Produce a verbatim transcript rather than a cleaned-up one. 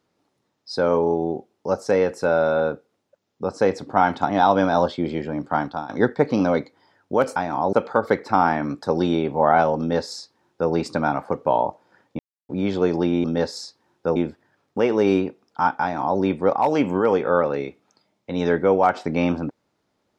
So let's say it's a let's say it's a prime time. You know, Alabama L S U is usually in prime time. You're picking the like what's I know, the perfect time to leave, or I'll miss the least amount of football. You know, we usually leave miss the leave. Lately, I, I I'll leave I'll leave really early and either go watch the games in